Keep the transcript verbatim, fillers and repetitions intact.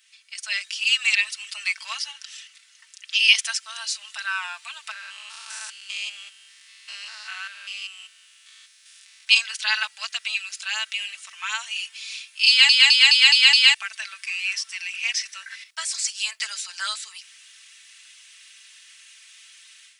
estoy aquí, miren, es un montón de cosas. Y estas cosas son para, bueno, para bien, bien, bien ilustrar la bota, bien ilustrada, bien uniformados y, y, y, y, y, y, y aparte de lo que es del ejército. Paso siguiente, los soldados ubicados.